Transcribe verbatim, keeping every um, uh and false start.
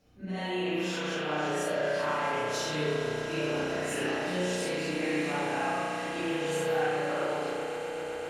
Many instructors that are tied to the Olympics, and that just takes you hearing about that, even just the fact that